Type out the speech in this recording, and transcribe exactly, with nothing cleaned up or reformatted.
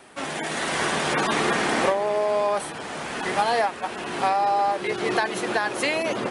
Terus gimana ya, uh, di instansi-instansi